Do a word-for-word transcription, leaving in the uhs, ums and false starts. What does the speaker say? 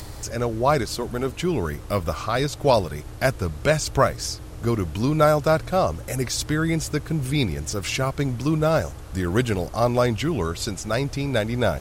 and a wide assortment of jewelry of the highest quality at the best price. Go to Blue Nile dot com and experience the convenience of shopping Blue Nile, the original online jeweler since nineteen ninety-nine.